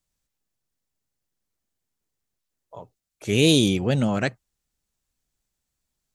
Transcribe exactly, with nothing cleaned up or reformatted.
Ok, bueno, ahora